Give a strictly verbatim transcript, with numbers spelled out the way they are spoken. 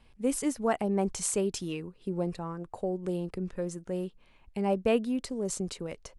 "This is what I meant to say to you," he went on, coldly and composedly, "and I beg you to listen to it.